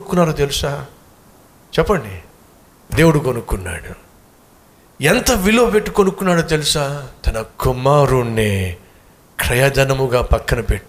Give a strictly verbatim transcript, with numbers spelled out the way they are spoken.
కొనుక్కున్నారో తెలుసా? చెప్పండి. దేవుడు కొనుక్కున్నాడు. ఎంత విలువ పెట్టి కొనుక్కున్నాడో తెలుసా? తన కుమారుణ్ణి క్రయధనముగా పక్కన పెట్టి